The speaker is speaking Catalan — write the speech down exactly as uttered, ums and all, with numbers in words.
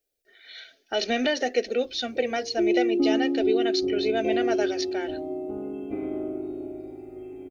Els membres d'aquest grup són primats de mida mitjana que viuen exclusivament a Madagascar.